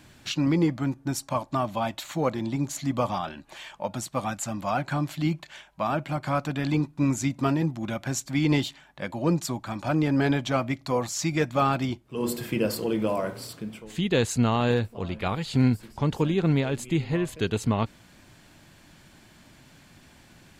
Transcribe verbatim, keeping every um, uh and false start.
Mini-Bündnispartner weit vor den Linksliberalen. Ob es bereits am Wahlkampf liegt? Wahlplakate der Linken sieht man in Budapest wenig. Der Grund, so Kampagnenmanager Viktor Szigedvári: Fidesz-nahe Oligarchen kontrollieren mehr als die Hälfte des Marktes.